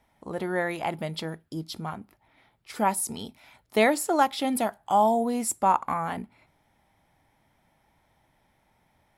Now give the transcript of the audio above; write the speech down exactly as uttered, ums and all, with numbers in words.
literary adventure each month. Trust me, their selections are always spot on.